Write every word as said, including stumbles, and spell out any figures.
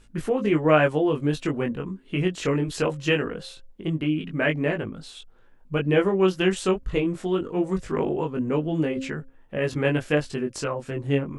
Before the arrival of Mister Wyndham, he had shown himself generous, indeed magnanimous, but never was there so painful an overthrow of a noble nature as manifested itself in him.